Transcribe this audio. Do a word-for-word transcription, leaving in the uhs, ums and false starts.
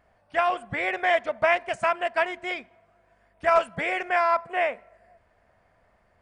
क्या उस भीड़ में जो बैंक के सामने खड़ी थी, क्या उस भीड़ में आपने